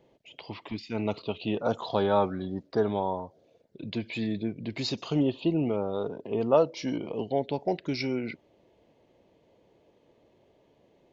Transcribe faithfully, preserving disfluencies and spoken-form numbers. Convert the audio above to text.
Je trouve que c'est un acteur qui est incroyable. Il est tellement depuis de- depuis ses premiers films euh, et là tu rends-toi compte que je, je-